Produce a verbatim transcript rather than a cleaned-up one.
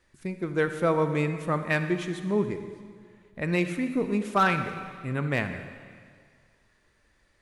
think of their fellow men from ambitious motives, and they frequently find it in a manner.